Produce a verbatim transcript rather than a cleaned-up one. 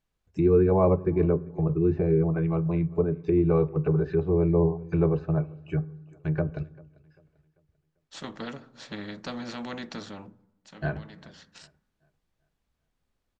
activo, digamos, aparte que lo, como tú dices, es un animal muy imponente y lo encuentro precioso en lo, en lo personal. Yo, me encantan. Súper, sí, también son bonitos, son, son bien Claro. bonitos.